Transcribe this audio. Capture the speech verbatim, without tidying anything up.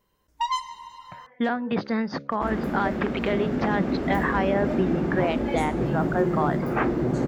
Long-distance calls are typically charged a higher billing rate than local calls.